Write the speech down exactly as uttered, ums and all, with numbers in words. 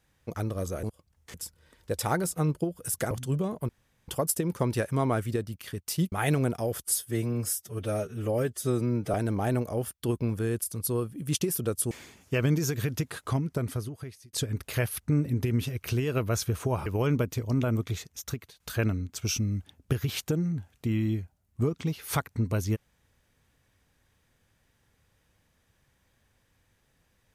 Andererseits der Tagesanbruch ist gar nicht drüber und trotzdem kommt ja immer mal wieder die Kritik, Meinungen aufzwingst oder Leuten deine Meinung aufdrücken willst und so. Wie stehst du dazu? Ja, wenn diese Kritik kommt, dann versuche ich sie zu entkräften, indem ich erkläre, was wir vorhaben. Wir wollen bei T-Online wirklich strikt trennen zwischen Berichten, die wirklich faktenbasiert